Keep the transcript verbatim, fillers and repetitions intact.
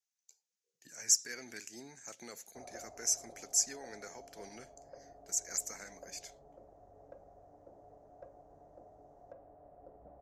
Die Eisbären Berlin hatten aufgrund ihrer besseren Platzierung in der Hauptrunde das erste Heimrecht.